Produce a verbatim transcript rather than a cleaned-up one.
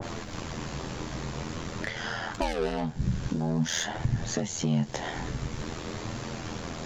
Алло, муж, сосед.